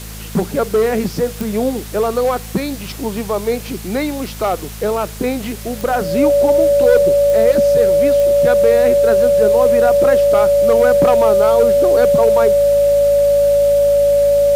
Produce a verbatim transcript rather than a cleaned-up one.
Porque a B R cento e um, ela não atende exclusivamente nenhum estado, ela atende o Brasil como um todo. É esse serviço que a B R trezentos e dezenove irá prestar, não é para Manaus, não é para o Humaitá.